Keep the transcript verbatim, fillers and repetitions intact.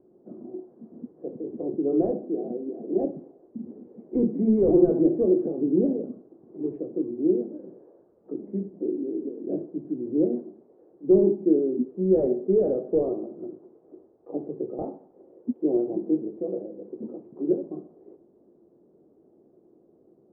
Ça fait cent kilomètres, il y a, il y a Niepce. Et puis, on a bien sûr les frères Lumière. Le château Lumière qu'occupe l'Institut Lumière, donc euh, qui a été à la fois un, un grand photographe, qui ont inventé bien sûr la, la photographie couleur. Hein.